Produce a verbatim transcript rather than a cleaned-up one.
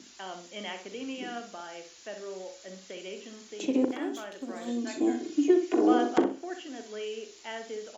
um, in academia, by federal and state agencies, and by the private sector. But unfortunately, as is